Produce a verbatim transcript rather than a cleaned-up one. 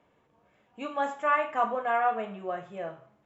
You must try Carbonara when you are here